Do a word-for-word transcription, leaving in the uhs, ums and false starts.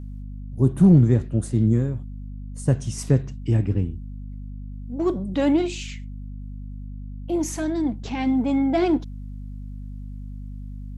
Retourne vers ton Seigneur, satisfaite et agréée. Bu dönüş insanın kendinden